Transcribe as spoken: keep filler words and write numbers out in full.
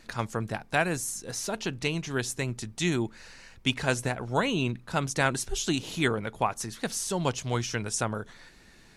come from that. That is such a dangerous thing to do because that rain comes down, especially here in the Quad Cities. We have so much moisture in the summer.